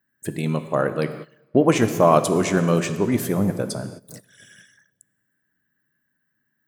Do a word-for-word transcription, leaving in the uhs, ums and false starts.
Fadima part. Like, what was your thoughts? What was your emotions? What were you feeling at that time?